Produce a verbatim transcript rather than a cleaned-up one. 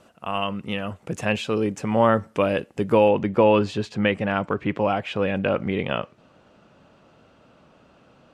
um, you know, potentially lead to more. But the goal, the goal is just to make an app where people actually end up meeting up.